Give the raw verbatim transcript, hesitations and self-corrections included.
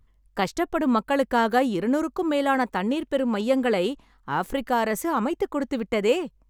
கஷ்டப்படும் மக்களுக்காக இருநூறுக்கும் மேலான தண்ணீர் பெறும் மையங்களை ஆப்பிரிக்க அரசு அமைத்துக் கொடுத்து விட்டதே